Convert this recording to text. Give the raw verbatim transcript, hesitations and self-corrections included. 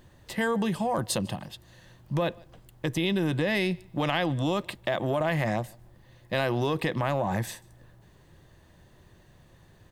terribly hard sometimes. But at the end of the day, when I look at what I have and I look at my life,